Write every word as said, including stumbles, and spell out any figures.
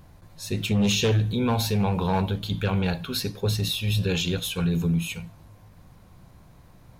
C'est une échelle immensément grande qui permet à tous ces processus d'agir sur l'évolution.